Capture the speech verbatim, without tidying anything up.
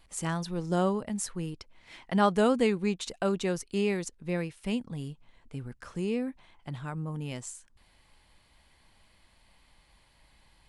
Sounds were low and sweet, and although they reached Ojo's ears very faintly, they were clear and harmonious.